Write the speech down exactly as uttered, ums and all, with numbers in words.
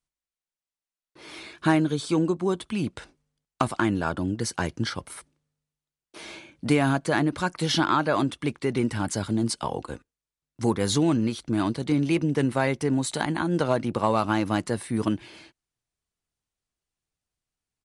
Heinrich Junggeburt blieb, auf Einladung des alten Schopf. Der hatte eine praktische Ader und blickte den Tatsachen ins Auge. Wo der Sohn nicht mehr unter den Lebenden weilte, musste ein anderer die Brauerei weiterführen.